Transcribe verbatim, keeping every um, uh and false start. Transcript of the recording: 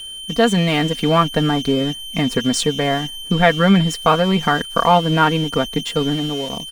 "A dozen Nans if you want them, my dear," answered Mister Bear, who had room in his fatherly heart for all the naughty, neglected children in the world.